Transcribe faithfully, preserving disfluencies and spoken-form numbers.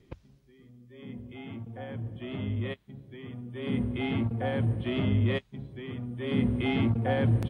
F G A C D E F G A C D E F G